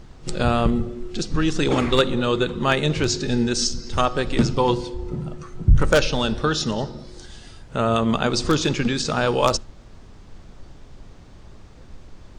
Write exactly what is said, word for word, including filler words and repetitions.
Um, just briefly, I wanted to let you know that my interest in this topic is both professional and personal. Um, I was first introduced to ayahuasca